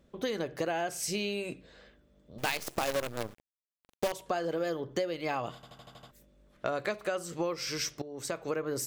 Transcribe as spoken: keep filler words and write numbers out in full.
Mutta красі Дай Spider-Man. То Spider-Man от тебе няма. А, както казах, можеш по всяко време да